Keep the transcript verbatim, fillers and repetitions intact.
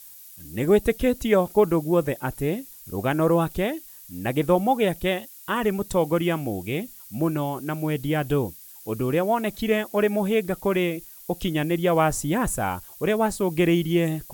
Nĩgwĩtĩkĩtio kũndũ guothe atĩ rũgano rwake na gĩthomo gĩake arĩ mũtongoria mũũgĩ mũno na mwendia andũ, ũndũ ũrĩa wonekire ũrĩ mũhĩnga kũrĩ ũkinyanĩria wa siasa ũrĩa wacũngĩrĩirie